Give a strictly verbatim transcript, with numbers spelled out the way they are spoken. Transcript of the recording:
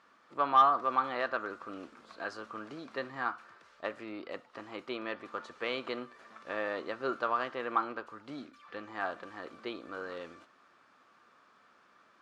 hvor meget, hvor mange af jer, der vil kunne, altså kunne lide den her, at vi, at den her idé med, at vi går tilbage igen. Øh, jeg ved, der var rigtig, rigtig mange, der kunne lide den her, den her idé med, øh,